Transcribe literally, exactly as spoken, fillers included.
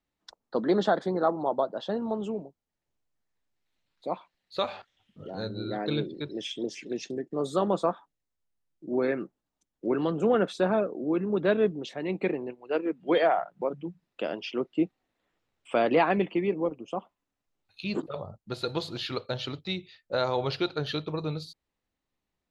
طب ليه مش عارفين يلعبوا مع بعض؟ عشان المنظومه. صح صح يعني, يعني مش مش مش متنظمه صح، و والمنظومه نفسها والمدرب. مش هننكر ان المدرب وقع برضو كأنشيلوتي، فليه عامل كبير برضو صح. اكيد طبعا. بس بص انشيلوتي، هو مشكله انشيلوتي برضو الناس